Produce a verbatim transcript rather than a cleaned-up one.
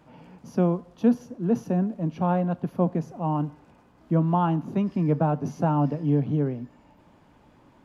So just listen and try not to focus on your mind thinking about the sound that you're hearing.